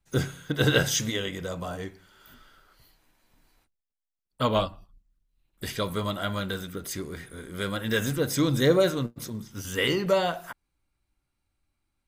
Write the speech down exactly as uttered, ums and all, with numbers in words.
Das Schwierige dabei. Aber ich glaube, wenn man einmal in der Situation, wenn man in der Situation selber ist und es um selber